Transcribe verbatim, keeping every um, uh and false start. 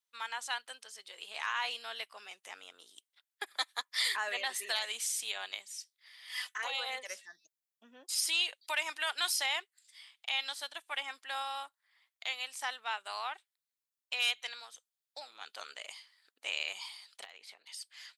Semana Santa, entonces yo dije, ay, no le comenté a mi amiguita A de ver, las dime. tradiciones. Ay, bueno, Pues interesante. Ujú. sí, por ejemplo, no sé, eh, nosotros, por ejemplo, en El Salvador eh, tenemos un montón de, de tradiciones.